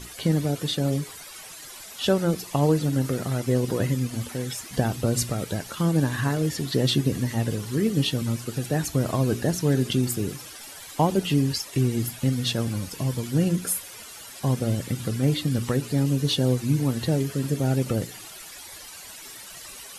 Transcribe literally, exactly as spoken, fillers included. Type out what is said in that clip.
Ken about the show. Show notes, always remember, are available at henry my purse dot buzzsprout dot com, and I highly suggest you get in the habit of reading the show notes, because that's where all the, that's where the juice is. All the juice is in the show notes. All the links, all the information, the breakdown of the show, if you want to tell your friends about it. But